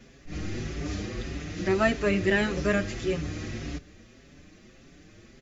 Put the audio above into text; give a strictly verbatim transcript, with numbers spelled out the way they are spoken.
давай поиграем в городки